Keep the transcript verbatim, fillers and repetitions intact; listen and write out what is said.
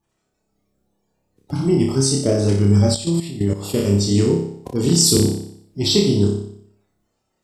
Parmi les principales agglomérations figurent Ferentillo, Visso et Scheggino.